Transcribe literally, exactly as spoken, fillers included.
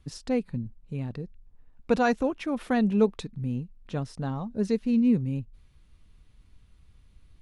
"Mistaken," he added. "But I thought your friend looked at me just now as if he knew me."